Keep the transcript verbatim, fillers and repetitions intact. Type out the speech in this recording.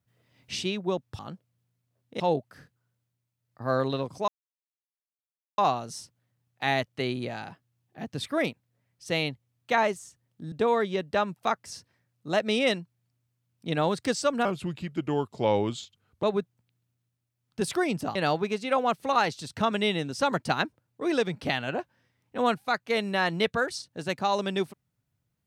she will poke her little claws at the uh, at the screen, saying, "Guys, door, you dumb fucks, let me in." You know, it's because sometimes we keep the door closed, but with the screens on. You know, because you don't want flies just coming in in the summertime. We live in Canada. You don't want fucking uh, nippers, as they call them in Newfoundland.